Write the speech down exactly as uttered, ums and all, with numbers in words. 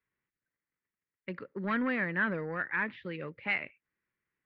Like, one way or another, we're actually okay.